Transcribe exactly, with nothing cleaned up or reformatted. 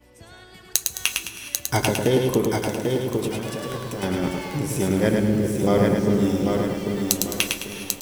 akakekuru akakekuru ziangani ziangani